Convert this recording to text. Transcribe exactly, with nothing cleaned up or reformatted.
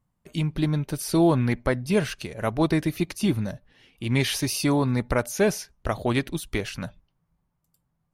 имплементационной поддержки работает эффективно, и межсессионный процесс проходит успешно.